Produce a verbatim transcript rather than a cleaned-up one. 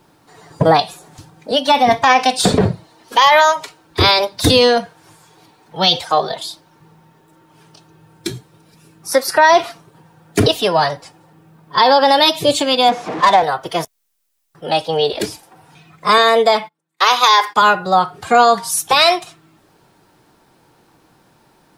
Nice. You get in a package barrel and two weight holders. Subscribe if you want. I will gonna make future videos. I don't know, because I'm making videos. And uh, I have Power Block Pro stand.